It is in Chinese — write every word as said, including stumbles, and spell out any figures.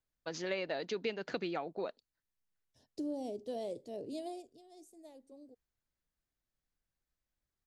之类的，就变得特别摇滚。对对对，因为因为现在中国